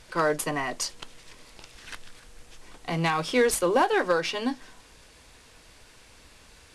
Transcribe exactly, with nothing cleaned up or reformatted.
cards in it. And now here's the leather version.